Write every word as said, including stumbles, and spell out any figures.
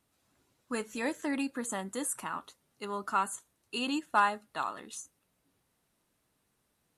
With your thirty percent discount, it will cost eighty-five dollars.